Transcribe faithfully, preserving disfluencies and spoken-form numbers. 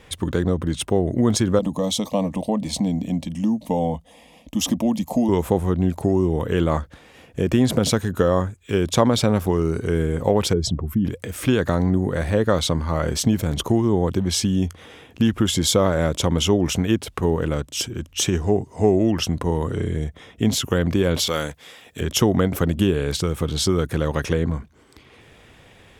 Der er ikke noget på dit sprog. Uanset hvad du gør, så render du rundt i sådan en, en loop, hvor du skal bruge de kodeord for at få et nyt kodeord, eller øh, det eneste, man så kan gøre. Øh, Thomas, han har fået øh, overtaget sin profil flere gange nu af hackere, som har sniffet hans kodeord. Det vil sige, lige pludselig så er Thomas Olsen et på, eller T H Olsen på øh, Instagram. Det er altså øh, to mænd fra Nigeria, i stedet for at der sidder og kan lave reklamer.